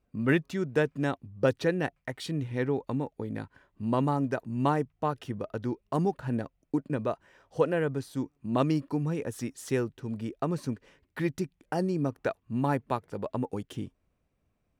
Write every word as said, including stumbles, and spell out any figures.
ꯃ꯭ꯔꯤꯇ꯭ꯌꯨꯗꯠꯅ ꯕꯆꯆꯟꯅ action hero ꯑꯃ ꯑꯣꯏꯅ ꯃꯃꯥꯡꯗ ꯃꯥꯏꯄꯥꯛꯈꯤꯕ ꯑꯗꯨ ꯑꯃꯨꯛ ꯍꯟꯅ ꯎꯠꯅꯕ ꯍꯣꯠꯅꯔꯕꯁꯨ ꯃꯃꯤ ꯀꯨꯝꯍꯩ ꯑꯁꯤ ꯁꯦꯜ ꯊꯨꯝꯒꯤ ꯑꯃꯁꯨꯡ ꯀ꯭ꯔꯤꯇꯤꯛ ꯑꯅꯤꯃꯛꯇ ꯃꯥꯏꯄꯥꯛꯇꯕ ꯑꯃ ꯑꯣꯏꯈꯤ꯫